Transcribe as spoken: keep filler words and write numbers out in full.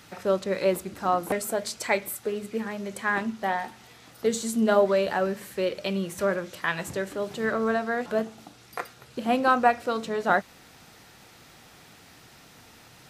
filter is because there's such tight space behind the tank that there's just no way I would fit any sort of canister filter or whatever. But the hang-on back filters are